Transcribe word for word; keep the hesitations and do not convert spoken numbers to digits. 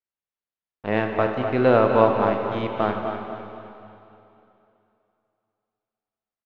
I am particular about my Hee Pan.